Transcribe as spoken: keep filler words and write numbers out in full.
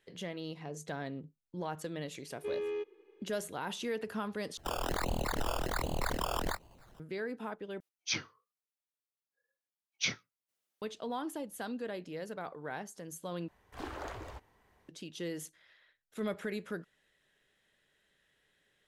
Jenny has done lots of ministry stuff with. Just last year at the conference, very popular, which alongside some good ideas about rest and slowing, teaches from a pretty pro-